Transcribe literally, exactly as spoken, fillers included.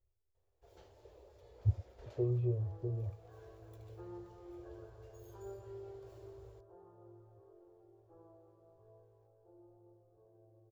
Entendi, entendi.